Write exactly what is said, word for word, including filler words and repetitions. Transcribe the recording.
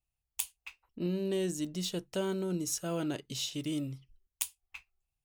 Nne zidisha tano ni sawa na ishirini.